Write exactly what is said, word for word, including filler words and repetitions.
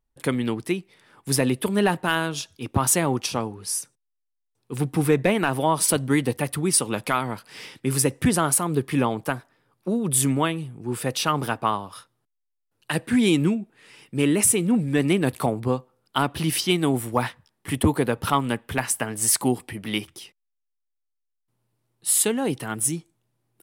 communauté, vous allez tourner la page et passer à autre chose. Vous pouvez bien avoir Sudbury de tatoué sur le cœur, mais vous êtes plus ensemble depuis longtemps, ou du moins, vous faites chambre à part. Appuyez-nous, mais laissez-nous mener notre combat, amplifier nos voix, plutôt que de prendre notre place dans le discours public. Cela étant dit,